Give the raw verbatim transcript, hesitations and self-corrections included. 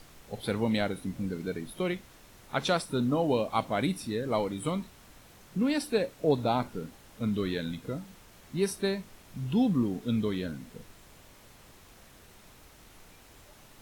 observăm iarăși din punct de vedere istoric, această nouă apariție la orizont nu este odată îndoielnică, este dublu îndoielnică.